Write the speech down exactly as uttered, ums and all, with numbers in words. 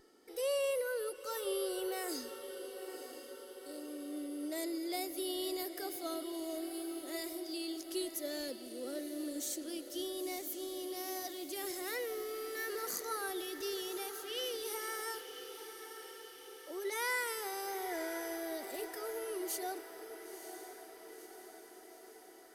دين القيمة إن الذين كفروا من أهل الكتاب والمشركين في نار جهنم خالدين فيها أولئك هم شر